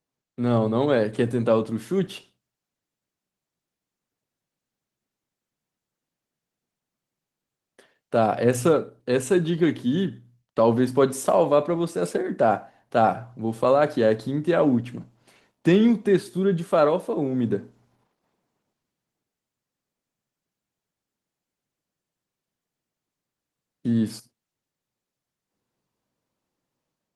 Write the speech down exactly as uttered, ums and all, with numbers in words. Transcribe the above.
Não, não é. Quer tentar outro chute? Tá, essa essa dica aqui talvez pode salvar para você acertar. Tá, vou falar aqui, é a quinta e a última. Tenho textura de farofa úmida. Isso.